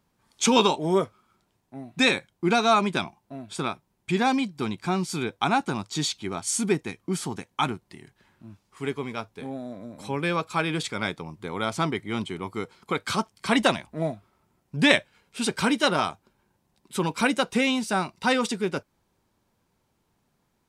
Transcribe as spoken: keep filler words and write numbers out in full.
ちょうど、うん、で裏側見たの、うん、そしたらピラミッドに関するあなたの知識は全て嘘であるっていう触れ込みがあって、うん、これは借りるしかないと思って俺はさんびゃくよんじゅうろくこれか借りたのよ、うん、でそして借りたらその借りた店員さん対応してくれた